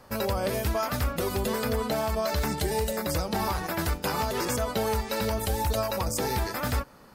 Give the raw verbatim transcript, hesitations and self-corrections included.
Whatever, the woman will never be trading some money. I'm a disappointed Africa, my second.